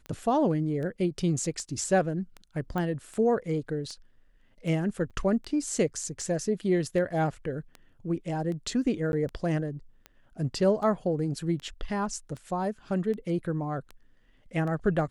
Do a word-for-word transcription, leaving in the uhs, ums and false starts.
The following year, eighteen sixty-seven, I planted four acres, and for twenty-six successive years thereafter, we added to the area planted until our holdings reached past the five hundred acre mark and our production